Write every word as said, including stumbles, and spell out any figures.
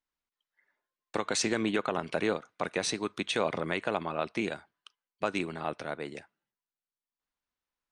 Però que siga millor que l'anterior, perquè ha sigut pitjor el remei que la malaltia, va dir una altra abella.